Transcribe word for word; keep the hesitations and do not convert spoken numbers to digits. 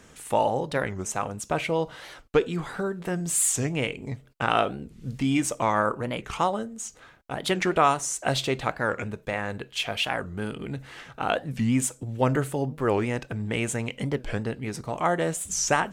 fall during the Samhain special, but you heard them singing. Um, these are Renee Collins, uh, Ginger Doss, S J Tucker, and the band Cheshire Moon. Uh, these wonderful, brilliant, amazing, independent musical artists sat